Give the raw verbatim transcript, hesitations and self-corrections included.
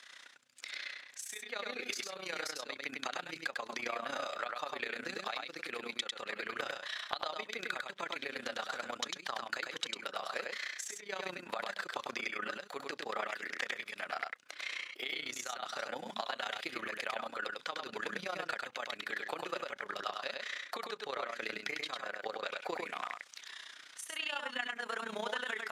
சிரியாவில் இஸ்லாமிய அரசு அமைப்பின் பலமிக்க பகுதியான ரக்காவிலிருந்து ஐம்பது கிலோமீட்டர் தொலைவில் உள்ள அந்த அமைப்பின் கட்டுப்பாட்டில் இருந்த நகரம் ஒன்றை தாம் கைப்பற்றியுள்ளதாக சிரியாவின் வடக்கு பகுதியில் உள்ள கூட்டு போராளிகள் தெரிவிக்கின்றனர். ஏலிசா நகரமும் அதன் அருகில் உள்ள கிராமங்களும் தமது முழுமையான கட்டுப்பாட்டின் கீழ் கொண்டுவரப்பட்டுள்ளதாக கூட்டு போராளிகளின் பேச்சாளர் ஒருவர் கூறினார். சிரியாவில் நடந்து வரும் மோதல்கள்